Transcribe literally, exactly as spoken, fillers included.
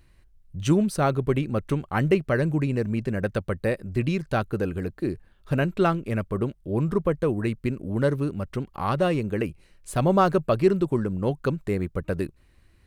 Zoom சாகுபடி மற்றும் அண்டை பழங்குடியினர் மீது நடத்தப்பட்ட திடீர் தாக்குதல்களுக்கு ஹ்னட்லாங் எனப்படும் ஒன்றுபட்ட உழைப்பின் உணர்வு மற்றும் ஆதாயங்களை சமமாகப் பகிர்ந்து கொள்ளும் நோக்கம் தேவைப்பட்டது.